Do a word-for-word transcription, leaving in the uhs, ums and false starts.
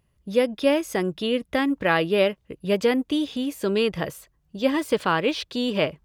यज्ञै संकीर्तन प्रायैर यजन्ति हि सुमेधस, यह सिफारिश की है।